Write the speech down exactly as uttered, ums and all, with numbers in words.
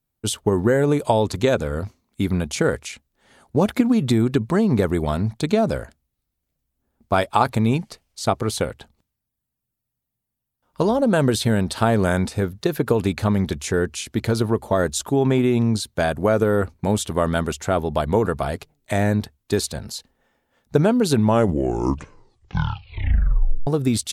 were rarely all together, even at church. What could we do to bring everyone together? By Akanit Saprasert. A lot of members here in Thailand have difficulty coming to church because of required school meetings, bad weather, most of our members travel by motorbike, and distance. The members in my ward, all of these